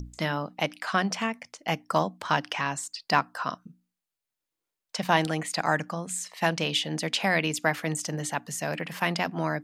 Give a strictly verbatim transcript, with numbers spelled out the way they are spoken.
know at contact at gulp podcast dot com. To find links to articles, foundations, or charities referenced in this episode, or to find out more